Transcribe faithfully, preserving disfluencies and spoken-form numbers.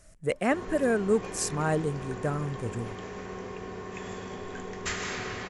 The Emperor looked smilingly down the room.